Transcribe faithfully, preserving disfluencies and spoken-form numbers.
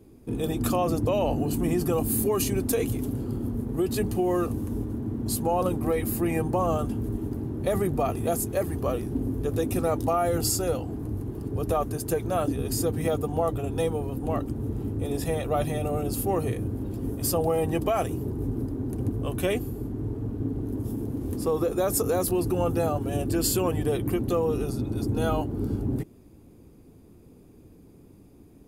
and he causeth all, which means he's going to force you to take it. Rich and poor, small and great, free and bond, everybody, that's everybody, that they cannot buy or sell without this technology, except he has the mark or the name of his mark in his hand, right hand or in his forehead, and somewhere in your body. Okay? So that, that's that's what's going down, man. Just showing you that crypto is, is now